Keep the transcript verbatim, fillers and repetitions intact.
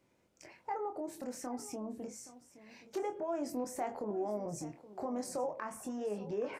Era uma construção simples, que depois, no século onze, começou a se erguer